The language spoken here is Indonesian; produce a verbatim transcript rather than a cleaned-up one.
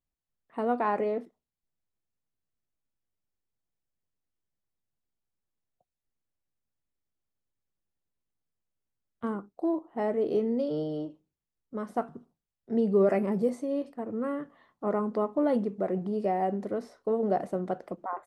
Halo Kak Arif. Aku hari ini masak mie goreng aja sih karena orang tua aku lagi pergi kan, terus aku nggak sempat ke pasar.